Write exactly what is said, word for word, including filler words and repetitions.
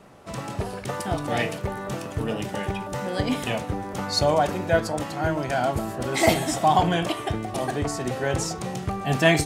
Oh, great. Really great. Really? Yeah. So I think that's all the time we have for this installment of Big City Grits. And thanks